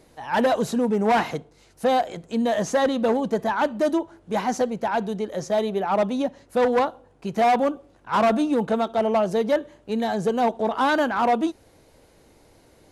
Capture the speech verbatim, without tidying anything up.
على أسلوب واحد، فإن أساليبه تتعدد بحسب تعدد الأساليب العربية، فهو كتاب عربي كما قال الله عز وجل إنا أنزلناه قرآنا عربي